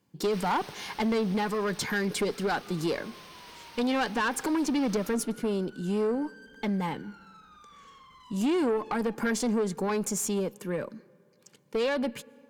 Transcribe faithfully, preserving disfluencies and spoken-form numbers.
give up and they never return to it throughout the year. And you know what? That's going to be the difference between you and them. You are the person who is going to see it through. They are the